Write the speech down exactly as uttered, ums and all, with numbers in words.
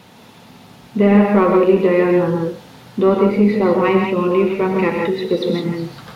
They are probably diurnal, though this is surmised only from captive specimens.